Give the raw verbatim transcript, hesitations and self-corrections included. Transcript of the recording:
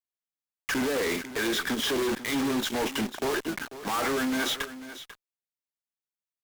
Today, it is considered England's most important modernist